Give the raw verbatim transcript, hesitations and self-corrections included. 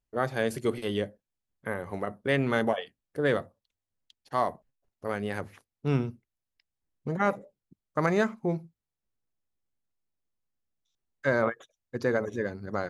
แล้วก็ใช้สกิลเพลย์เยอะอ่าผมแบบเล่นมาบ่อยก็เลยแบบชอบประมาณนี้ครับอืมมันก็ประมาณนี้นะภูมิเออไว้ไปเจอกันไปเจอกันบ๊ายบาย